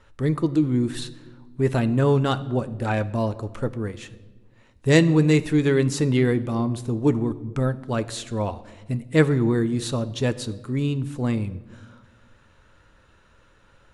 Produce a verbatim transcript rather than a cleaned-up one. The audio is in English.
sprinkled the roofs with I know not what diabolical preparation. Then, when they threw their incendiary bombs, the woodwork burnt like straw, and everywhere you saw jets of green flame.